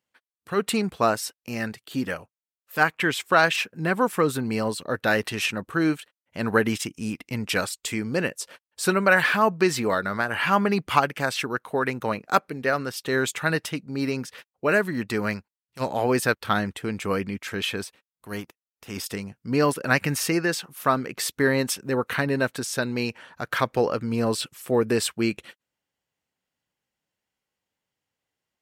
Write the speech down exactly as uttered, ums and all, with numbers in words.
Protein Plus, and Keto. Factor's fresh, never frozen meals are dietitian approved and ready to eat in just two minutes. So no matter how busy you are, no matter how many podcasts you're recording, going up and down the stairs, trying to take meetings, whatever you're doing, you'll always have time to enjoy nutritious, great tasting meals. And I can say this from experience. They were kind enough to send me a couple of meals for this week.